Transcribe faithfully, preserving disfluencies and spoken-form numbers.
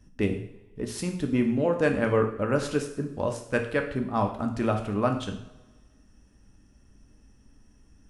day. It seemed to be more than ever a restless impulse that kept him out until after luncheon.